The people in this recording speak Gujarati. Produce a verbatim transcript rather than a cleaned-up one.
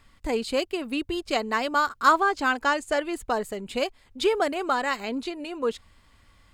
થઈ છે કે વીપી ચેન્નાઈમાં આવા જાણકાર સર્વિસ પર્સન છે, જે મને મારા એન્જિનની મુશ્